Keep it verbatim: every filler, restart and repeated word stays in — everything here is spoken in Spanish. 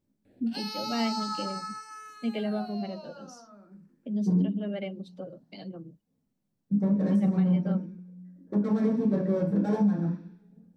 Que Jehová es el que, el que los va a juzgar a todos. Y nosotros lo veremos todo en el nombre. Muchas gracias, en el Armagedón. ¿Cómo dijiste que frota las manos?